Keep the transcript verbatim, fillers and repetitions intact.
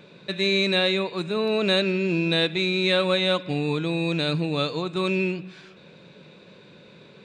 الذين يؤذون النبي ويقولون هو أذن